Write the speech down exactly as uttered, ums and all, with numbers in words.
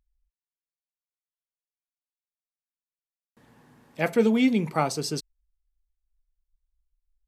After the weaving process is